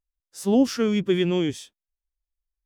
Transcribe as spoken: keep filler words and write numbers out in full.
Слушаю и повинуюсь.